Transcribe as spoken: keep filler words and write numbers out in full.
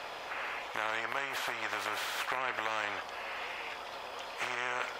Now you may see there's a scribe line here